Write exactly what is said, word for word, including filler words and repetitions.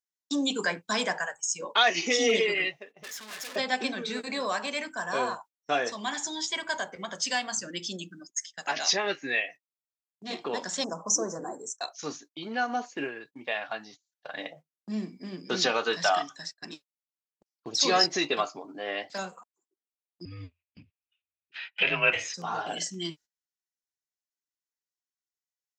筋肉がいっぱいだからですよ。あ、筋肉そうそれだけの重量を上げれるから、うんはい、そうマラソンしてる方ってまた違いますよね、筋肉のつき方が。あ、違いますね。ね、なんか線が細いじゃないですか。そうです。インナーマッスルみたいな感じですかね。うんうん、うん。どちらかといったら。確かに確かに。内側についてますもんね。うん。そうですね。